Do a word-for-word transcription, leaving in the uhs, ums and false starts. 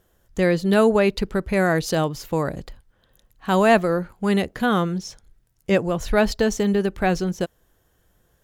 There is no way to prepare ourselves for it. However, when it comes, it will thrust us into the presence of